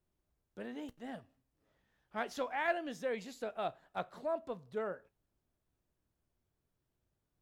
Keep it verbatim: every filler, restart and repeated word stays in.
But it ain't them. All right, so Adam is there. He's just a, a, a clump of dirt.